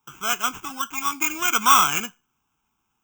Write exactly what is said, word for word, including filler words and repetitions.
In fact, I'm still working on getting rid of mine.